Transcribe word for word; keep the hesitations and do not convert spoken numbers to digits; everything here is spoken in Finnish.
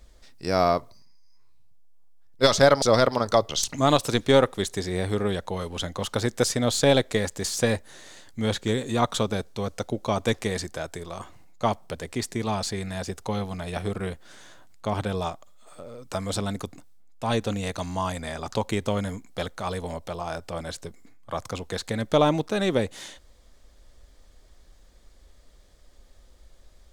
Ja no jos Hermo, se on Hermonen kautta. Mä nostaisin Björkvistin siihen Hyryn ja Koivusen, koska sitten siinä on selkeästi se myöskin jaksotettu, että kuka tekee sitä tilaa. Kappe tekisi tilaa siinä ja sitten Koivunen ja Hyry kahdella tämmöisellä niin kuin taitoniekan maineella. Toki toinen pelkkä alivoimapelaaja ja toinen sitten ratkaisukeskeinen pelaaja, mutta anyway.